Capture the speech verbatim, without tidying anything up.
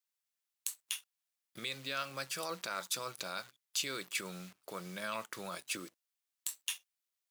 Min dyang macol tar col tar tye ocung kun neno tung acuc.